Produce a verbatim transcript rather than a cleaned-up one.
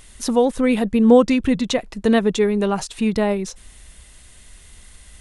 Of all three had been more deeply dejected than ever during the last few days.